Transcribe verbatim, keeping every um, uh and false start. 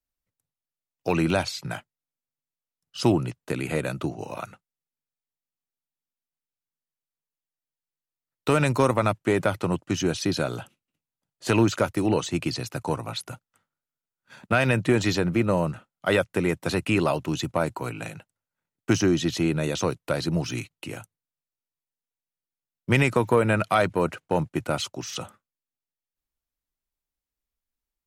Oli läsnä. Suunnitteli heidän tuhoaan. Toinen korvanappi ei tahtonut pysyä sisällä. Se luiskahti ulos hikisestä korvasta. Nainen työnsi sen vinoon, ajatteli, että se kiilautuisi paikoilleen. Pysyisi siinä ja soittaisi musiikkia. Minikokoinen iPod pomppi taskussa.